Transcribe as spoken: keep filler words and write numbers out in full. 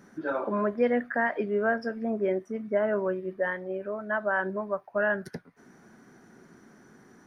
Umugereka Ibibazo by'ingenzi byayoboye ibiganiro n'abantu bakorana